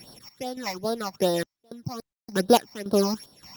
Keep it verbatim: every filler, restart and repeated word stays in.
stand like one of the the Black Panther